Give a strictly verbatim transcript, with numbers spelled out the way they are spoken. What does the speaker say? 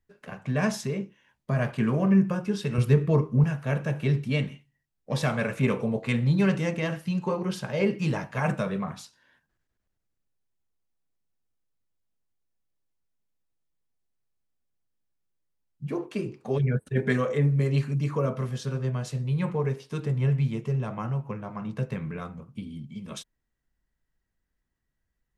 a clase para que luego en el patio se los dé por una carta que él tiene. O sea, me refiero, como que el niño le tenía que dar cinco euros a él y la carta además. Yo qué coño sé, pero él me dijo, dijo la profesora además, el niño pobrecito tenía el billete en la mano con la manita temblando y, y no sé.